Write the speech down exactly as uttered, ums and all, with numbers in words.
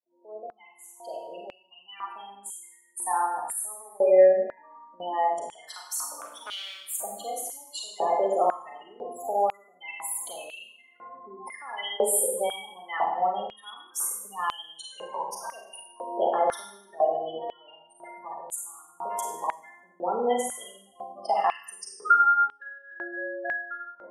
for the next day. We have napkins, some silverware, and the cups for the kids. And just make sure that is all ready for the next day, because then when that morning comes, that becomes quick that I can be ready with what is on the table. One less thing to have to do.